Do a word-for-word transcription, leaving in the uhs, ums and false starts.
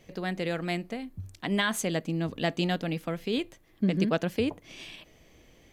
que tuve anteriormente. Nace Latino, Latino veinticuatro Fit, veinticuatro uh-huh. Fit.